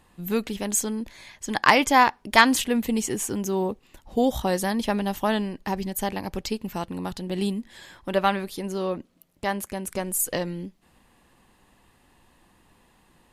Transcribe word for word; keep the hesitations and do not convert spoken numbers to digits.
wirklich, wenn es so ein, so ein alter, ganz schlimm finde ich es ist in so Hochhäusern. Ich war mit einer Freundin, habe ich eine Zeit lang Apothekenfahrten gemacht in Berlin und da waren wir wirklich in so ganz, ganz, ganz, ähm,